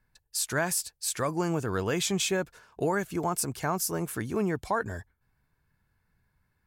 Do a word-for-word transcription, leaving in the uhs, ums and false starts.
Stressed? Struggling with a relationship? Or if you want some counseling for you and your partner.